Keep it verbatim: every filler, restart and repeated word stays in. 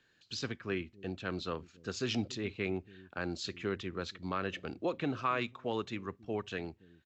specifically in terms of decision-taking and security risk management. What can high-quality reporting